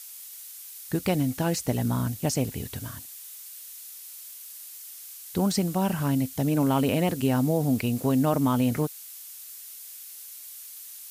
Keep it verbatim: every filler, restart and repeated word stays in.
Kykenen taistelemaan ja selviytymään. Tunsin varhain, että minulla oli energiaa muuhunkin kuin normaaliin rut-